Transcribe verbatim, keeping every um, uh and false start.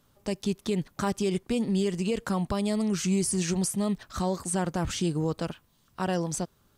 кеткен қателікпен мердігер компанияның жүйесіз жұмысынан халық зардап шегіп отыр. Арайлым